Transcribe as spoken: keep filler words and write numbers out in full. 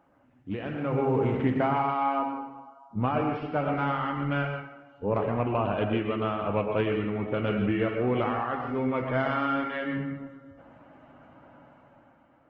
لأنه الكتاب ما يستغنى عنه. ورحم الله أديبنا أبا الطيب المتنبي يقول: أعز مكان